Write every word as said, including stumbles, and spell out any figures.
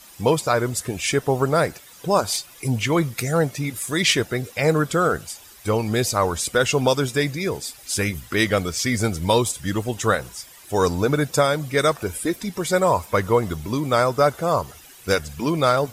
Most items can ship overnight. Plus, enjoy guaranteed free shipping and returns. Don't miss our special Mother's Day deals. Save big on the season's most beautiful trends. For a limited time, get up to fifty percent off by going to Blue Nile dot com. That's Blue Nile